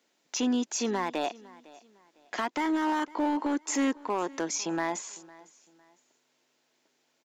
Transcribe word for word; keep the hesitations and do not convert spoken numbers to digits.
いちにちまで片側交互通行とします。